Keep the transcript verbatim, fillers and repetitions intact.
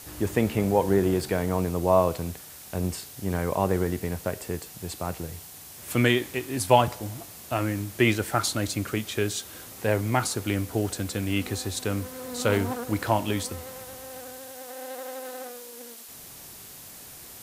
you're thinking what really is going on in the wild, and, and you know, are they really being affected this badly? For me, it is vital. I mean, bees are fascinating creatures. They're massively important in the ecosystem, so we can't lose them.